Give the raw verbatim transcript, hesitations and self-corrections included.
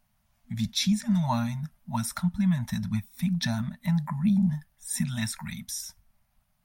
The cheese and wine was complemented with fig jam and green, seedless grapes.